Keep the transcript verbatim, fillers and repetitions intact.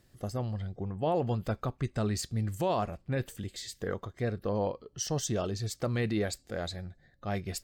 semmoisen kuin Valvontakapitalismin vaarat Netflixistä, joka kertoo sosiaalisesta mediasta ja sen kaikesta